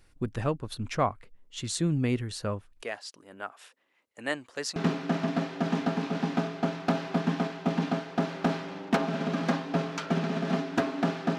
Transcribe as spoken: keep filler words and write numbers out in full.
With the help of some chalk, she soon made herself ghastly enough, and then placing...